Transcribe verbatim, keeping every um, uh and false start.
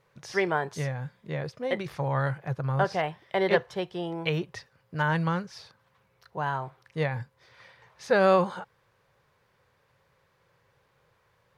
Three months. Yeah, yeah, it's maybe it, four at the most. Okay, ended it, up taking eight, nine months. Wow. Yeah, so